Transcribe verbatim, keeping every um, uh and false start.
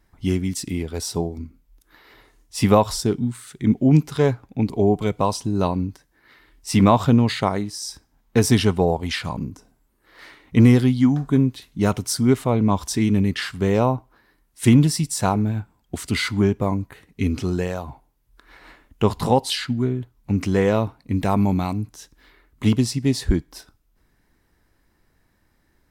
jeweils ihren Sohn. Sie wachsen auf im unteren und oberen Baselland. Sie machen nur Scheiß. Es ist eine wahre Schande. In ihrer Jugend, ja der Zufall macht's ihnen nicht schwer, finden sie zusammen auf der Schulbank in der Lehre. Doch trotz Schule und Lehre in dem Moment bleiben sie bis heute